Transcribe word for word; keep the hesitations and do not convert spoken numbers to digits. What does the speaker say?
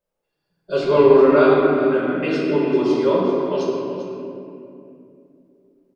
Es valorarà amb més puntuació els punts.